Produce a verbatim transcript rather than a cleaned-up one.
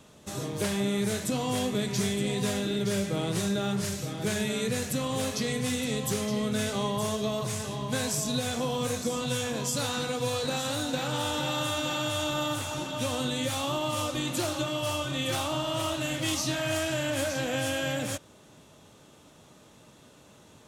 غیر تو به کی دل ببندم، غیر تو کی میتونه آقا، مثل هرکل سر بلندم. دنیا بی تو دنیا نمیشه.